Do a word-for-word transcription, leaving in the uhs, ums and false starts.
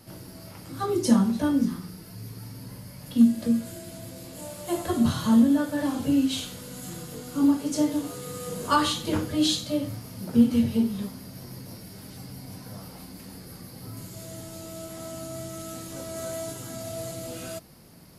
আমি জানতাম না, কিন্তু একটা ভালো লাগার আবেশ আমাকে যেন আষ্টে পৃষ্ঠে বেঁধে ফেলল।